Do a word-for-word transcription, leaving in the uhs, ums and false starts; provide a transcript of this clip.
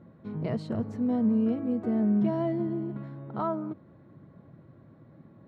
Yaşat beni yeniden, gel al.